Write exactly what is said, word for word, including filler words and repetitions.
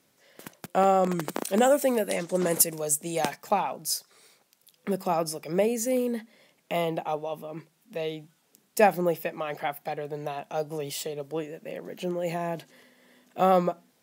Um, another thing that they implemented was the uh, clouds. The clouds look amazing, and I love them. They definitely fit Minecraft better than that ugly shade of blue that they originally had. Um,